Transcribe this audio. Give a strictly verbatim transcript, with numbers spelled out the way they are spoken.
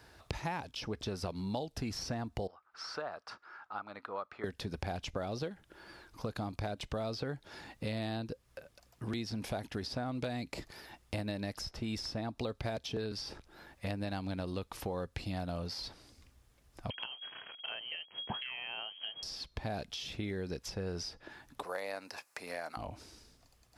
Patch, which is a multi-sample set. I'm going to go up here to the patch browser, click on patch browser, and Reason Factory Sound Bank, and N X T sampler patches, and then I'm going to look for pianos. Patch here that says grand piano.